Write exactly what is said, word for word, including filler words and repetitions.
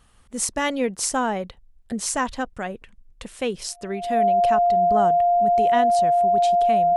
The Spaniard sighed and sat upright to face the returning Captain Blood with the answer for which he came.